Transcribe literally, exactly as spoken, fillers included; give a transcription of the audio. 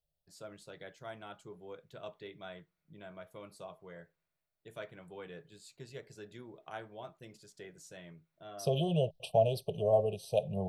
So I'm just like, I try not to avoid to update my, you know, my phone software if I can avoid it. Just because, yeah, because I do, I want things to stay the same. Um, so you're in your twenties, but you're already setting your